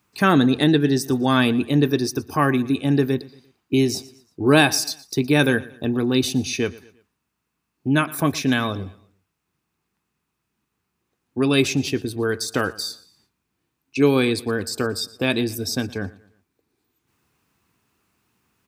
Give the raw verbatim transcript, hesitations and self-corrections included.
Come, and the end of it is the wine, the end of it is the party, the end of it is rest together and relationship, not functionality. Relationship is where it starts. Joy is where it starts. That is the center.